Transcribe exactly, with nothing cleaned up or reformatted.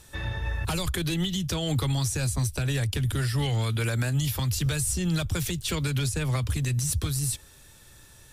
Alors que des militants ont commencé à s'installer à quelques jours de la manif anti-bassines, la préfecture des Deux-Sèvres a pris des dispositions.